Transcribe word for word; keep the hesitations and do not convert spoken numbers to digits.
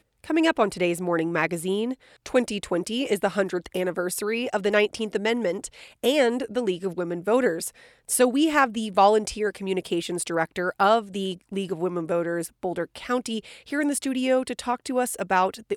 Coming up on today's Morning Magazine, twenty twenty is the one hundredth anniversary of the nineteenth Amendment and the League of Women Voters. So we have the volunteer communications director of the League of Women Voters, Boulder County, here in the studio to talk to us about the